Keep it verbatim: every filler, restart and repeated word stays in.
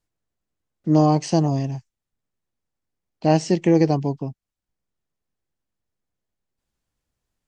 No, AXA no era. Caser creo que tampoco.